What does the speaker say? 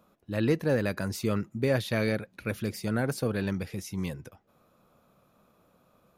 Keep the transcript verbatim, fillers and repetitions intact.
La letra de la canción ve a Jagger reflexionar sobre el envejecimiento.